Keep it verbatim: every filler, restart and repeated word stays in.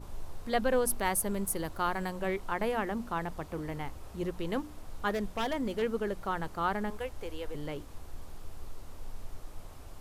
பிளெபரோஸ்பாஸமின் சில காரணங்கள் அடையாளம் காணப்பட்டுள்ளன, இருப்பினும் அதன் பல நிகழ்வுகளுக்கான காரணங்கள் தெரியவில்லை.